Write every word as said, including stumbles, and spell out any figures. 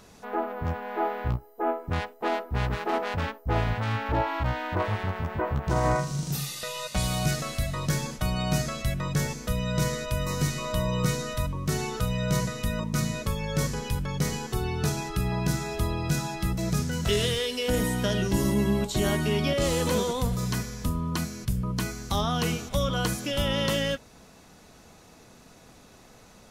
En esta lucha que llevo hay olas que